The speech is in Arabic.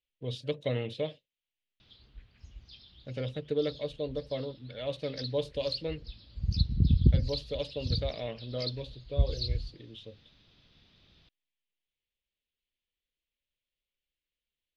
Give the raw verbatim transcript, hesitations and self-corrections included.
بص ده القانون صح. انت لو خدت بالك اصلا ده قانون اصلا البسط اصلا. البسط اصلا بتاع اه ده البسط بتاعه ام اس اي بالظبط.